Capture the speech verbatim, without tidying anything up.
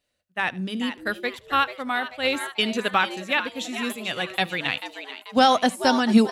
that mini perfect pot from our place into the boxes. Yeah, because she's using it like every night. Well, as someone who